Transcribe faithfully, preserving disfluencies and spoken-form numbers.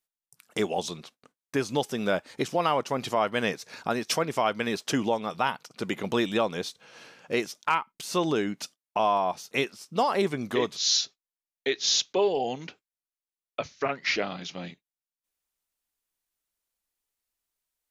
It wasn't. There's nothing there. It's one hour, twenty-five minutes, and it's twenty-five minutes too long at that, to be completely honest. It's absolute arse. It's not even good. It's, it's spawned a franchise, mate.